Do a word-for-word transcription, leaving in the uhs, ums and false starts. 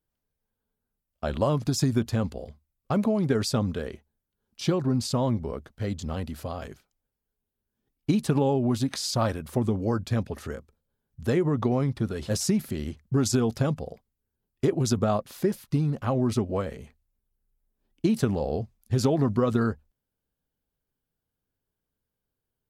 I love to see the temple. I'm going there someday. Children's Songbook, page ninety-five. Italo was excited for the Ward Temple trip. They were going to the Recife, Brazil temple. It was about fifteen hours away. Italo, his older brother